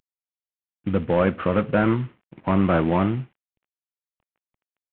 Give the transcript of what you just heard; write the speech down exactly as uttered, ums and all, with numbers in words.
The boy prodded them one by one.